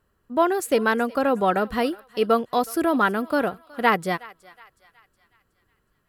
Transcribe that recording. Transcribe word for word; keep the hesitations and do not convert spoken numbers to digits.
ବଣ ସେମାନଙ୍କର ବଡ଼ ଭାଇ ଏବଂ ଅସୁରମାନଙ୍କର ରାଜା ।